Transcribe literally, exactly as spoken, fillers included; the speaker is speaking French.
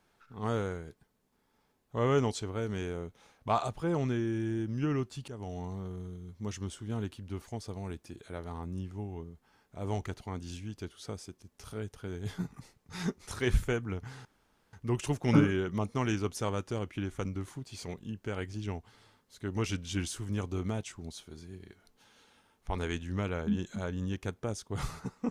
Ouais, ouais, ouais, ouais, non, c'est vrai, mais euh, bah après, on est mieux loti qu'avant, hein. Euh, Moi, je me souviens, l'équipe de France avant, elle était, elle avait un niveau euh, avant quatre-vingt-dix-huit et tout ça, c'était très, très, très faible. Donc, je trouve qu'on est maintenant les observateurs et puis les fans de foot, ils sont hyper exigeants. Parce que moi, j'ai j'ai le souvenir de matchs où on se faisait, enfin, on avait du mal à, ali- à aligner quatre passes, quoi.